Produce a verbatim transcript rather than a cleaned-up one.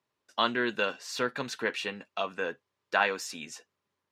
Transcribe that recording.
under the circumscription of the diocese.